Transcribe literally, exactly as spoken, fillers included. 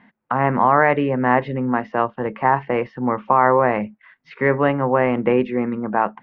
I am already imagining myself at a cafe somewhere far away, scribbling away and daydreaming about the